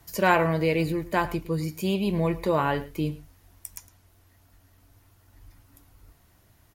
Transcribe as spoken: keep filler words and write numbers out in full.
mostrarono dei risultati positivi molto alti.